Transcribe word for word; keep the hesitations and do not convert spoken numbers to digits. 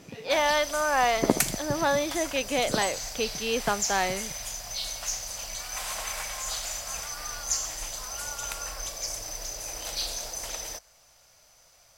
Yeah, I know, right? The foundation can get like cakey sometimes.